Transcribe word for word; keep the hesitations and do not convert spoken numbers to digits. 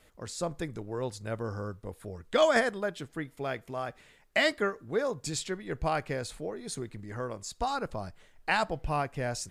or something the world's never heard before. Go ahead and let your freak flag fly. Anchor will distribute your podcast for you so it can be heard on Spotify, Apple Podcasts,